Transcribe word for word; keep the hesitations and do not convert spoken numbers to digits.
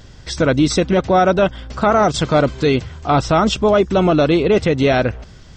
ekstraditsiya etmek barada karar çykarypdy. Assange bu aýplamalary ret edýär.